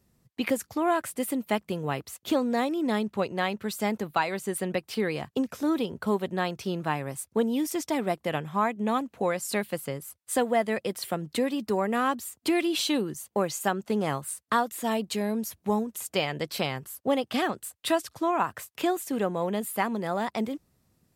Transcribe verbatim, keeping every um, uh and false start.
Because Clorox disinfecting wipes kill ninety-nine point nine percent of viruses and bacteria, including covid nineteen virus, when used as directed on hard, non-porous surfaces. So whether it's from dirty doorknobs, dirty shoes, or something else, outside germs won't stand a chance. When it counts, trust Clorox. Kill Pseudomonas, Salmonella, and... In-